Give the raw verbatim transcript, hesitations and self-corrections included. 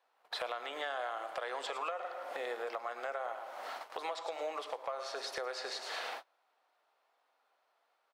O sea, la niña traía un celular eh, de la manera pues más común. Los papás este, a veces